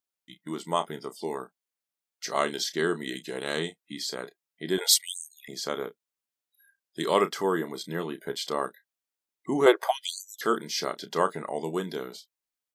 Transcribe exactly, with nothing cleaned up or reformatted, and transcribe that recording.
He was mopping the floor. "Trying to scare me again, eh?" he said. He didn't smile when he said it. The auditorium was nearly pitch dark. Who had pulled the curtain shut to darken all the windows?